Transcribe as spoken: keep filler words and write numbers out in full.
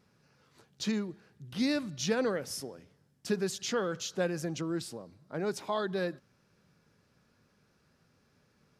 to give generously to this church that is in Jerusalem. I know it's hard to